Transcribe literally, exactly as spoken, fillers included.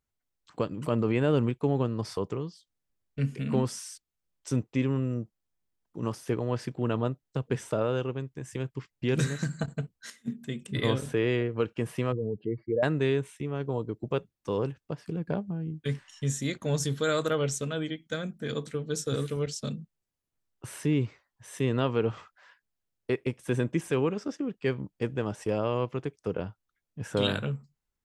Cuando, cuando viene a dormir como con nosotros, es como Ujú. s- sentir un, no sé cómo decir, como una manta pesada de repente encima de tus piernas. Te No creo. sé, porque encima como que es grande, encima como que ocupa todo el espacio de la cama y Es que sí, es como si fuera otra persona directamente, otro peso de otra s- persona. sí, sí, no, pero eh, eh, ¿te sentís seguro eso sí? Porque es, es demasiado protectora esa, Claro.